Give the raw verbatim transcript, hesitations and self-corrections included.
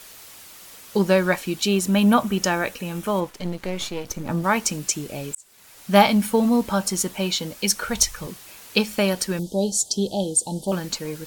Although refugees may not be directly involved in negotiating and writing T As, their informal participation is critical if they are to embrace T As and voluntary